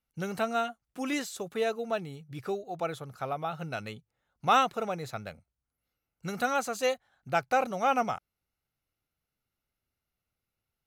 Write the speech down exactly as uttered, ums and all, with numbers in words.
नोंथाङा पुलिस सौफैयागौमानि बिखौ अपारेसन खालामा होन्नानै मा फोरमायनो सानदों? नोंथाङा सासे डाक्टार नङा नामा?